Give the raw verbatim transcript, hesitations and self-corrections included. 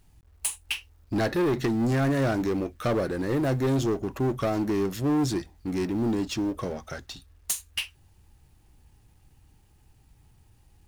natereka ennyaanya yange mu kkabada naye nagenza okutuuka ng'evunze ng'erimu n'ekiwuka wakati.